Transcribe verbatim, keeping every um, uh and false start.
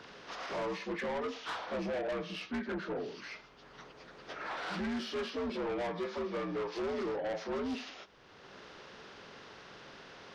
power switch on it, as well as the speed controllers. These systems are a lot different than their earlier offerings.